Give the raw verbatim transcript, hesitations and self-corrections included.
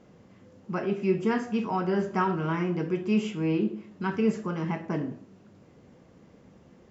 but if you just give orders down the line the British way nothing's gonna happen